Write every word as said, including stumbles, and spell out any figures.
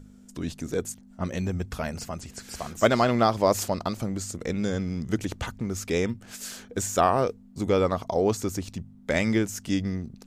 durchgesetzt. Am Ende mit dreiundzwanzig zu zwanzig. Meiner Meinung nach war es von Anfang bis zum Ende ein wirklich packendes Game. Es sah sogar danach aus, dass sich die Bengals gegen